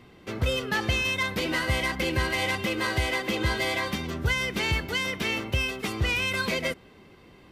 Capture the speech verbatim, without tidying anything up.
Primavera, primavera, primavera, primavera, primavera.